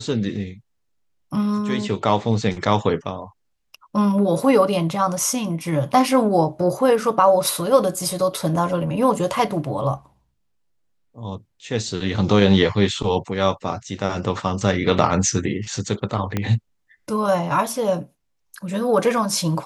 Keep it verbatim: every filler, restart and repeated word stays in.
是你追嗯求高风险高回报？嗯，我会有点这样的性质，但是我不会说把我所有的积蓄都存到这里面，因为我觉得太赌博了。哦，确实很多人也会说不要把鸡蛋都放在一个篮子里，是这个道理。对，而且我觉得我这种情况。